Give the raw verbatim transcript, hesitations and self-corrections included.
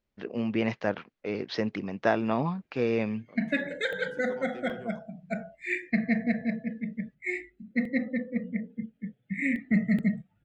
un bienestar eh, sentimental, ¿no? Que... Así como tengo yo.